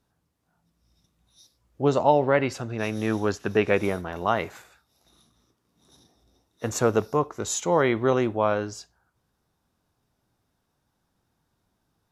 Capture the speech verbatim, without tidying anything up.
was already something I knew was the big idea in my life. And so the book, the story, really was